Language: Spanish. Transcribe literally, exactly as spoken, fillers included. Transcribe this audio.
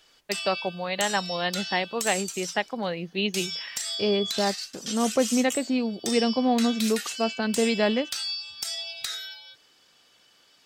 respecto a cómo era la moda en esa época y sí está como difícil. Exacto. No, pues mira que sí hu- hubieron como unos looks bastante virales.